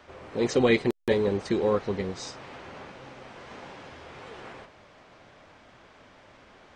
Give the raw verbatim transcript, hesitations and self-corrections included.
Link's Awakening and two Oracle games.